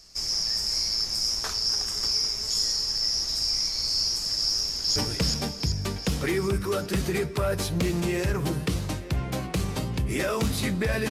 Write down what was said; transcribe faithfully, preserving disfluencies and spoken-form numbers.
Привыкла ты трепать мне нервы, я у тебя лишь